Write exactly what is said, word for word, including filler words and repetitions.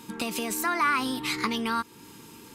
They feel so light, I'm ignoring.